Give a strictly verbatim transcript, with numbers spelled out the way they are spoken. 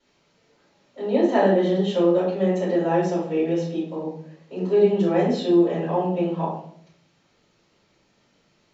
A New television Show documented the lives of various People, including Joanne Soo and Ong Peng Hock.